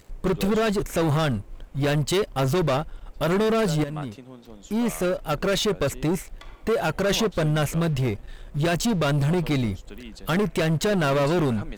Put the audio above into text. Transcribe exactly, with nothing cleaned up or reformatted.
पृथ्वीराज चौहान यांचे आजोबा अर्णोराज यांनी इ स अकराशे पस्तीस ते अकराशे पन्नास मध्ये याची बांधणी केली आणि त्यांच्या नावावरून